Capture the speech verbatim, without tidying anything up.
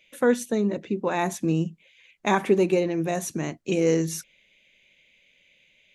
First thing that people ask me after they get an investment is,